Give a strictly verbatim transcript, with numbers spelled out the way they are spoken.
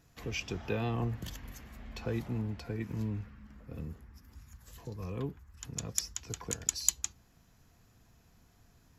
pushed it down, tighten, tighten, and pull that out, and that's the clearance.